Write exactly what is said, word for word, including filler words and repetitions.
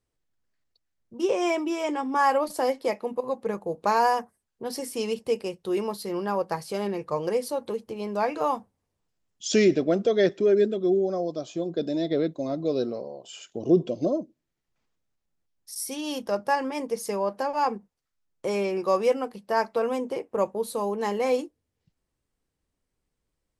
Bien, bien, Osmar, vos sabés que acá un poco preocupada. No sé si viste que estuvimos en una votación en el Congreso, ¿estuviste viendo algo? Sí, te cuento que estuve viendo que hubo una votación que tenía que ver con algo de los corruptos, ¿no? Sí, totalmente. Se votaba, el gobierno que está actualmente propuso una ley